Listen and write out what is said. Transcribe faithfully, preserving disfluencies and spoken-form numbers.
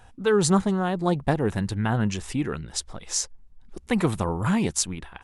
There is nothing I'd like better than to manage a theater in this place. But think of the riots we'd have.